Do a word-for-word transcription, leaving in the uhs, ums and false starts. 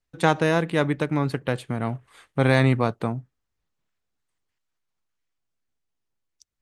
चाहता है यार कि अभी तक मैं उनसे टच में रहूं, पर रह नहीं पाता हूँ।